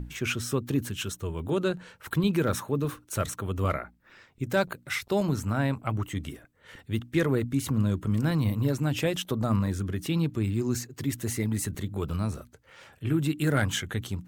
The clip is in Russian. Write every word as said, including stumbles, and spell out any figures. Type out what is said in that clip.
тысяча шестьсот тридцать шестого года в книге расходов царского двора. Итак, что мы знаем об утюге? Ведь первое письменное упоминание не означает, что данное изобретение появилось триста семьдесят три года назад. Люди и раньше каким-то